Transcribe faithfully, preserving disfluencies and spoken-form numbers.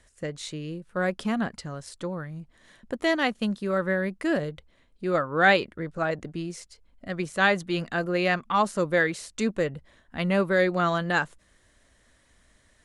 said she, for I cannot tell a story. But then I think you are very good. You are right, replied the beast. And besides being ugly, I am also very stupid. I know very well enough